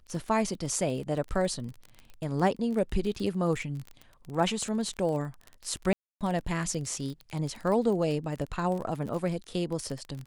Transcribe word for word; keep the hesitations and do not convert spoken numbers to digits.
Suffice it to say that a person, in lightning rapidity of motion, rushes from a store, springs upon a passing seat, and is hurled away by the power of an overhead cable system,